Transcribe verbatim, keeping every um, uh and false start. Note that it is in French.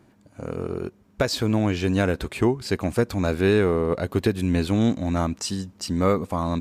euh, passionnant et génial à Tokyo, c'est qu'en fait on avait euh, à côté d'une maison, on a un petit immeuble, enfin un